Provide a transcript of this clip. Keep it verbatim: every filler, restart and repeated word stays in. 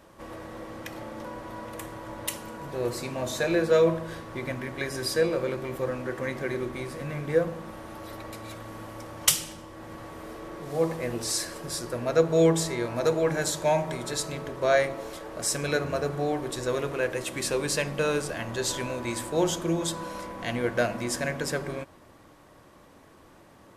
The C MOS cell is out. You can replace this cell, available for under twenty to thirty rupees in India. What else? This is the motherboard. Say your motherboard has conked, you just need to buy a similar motherboard which is available at H P service centers and just remove these four screws and you are done. These connectors have to be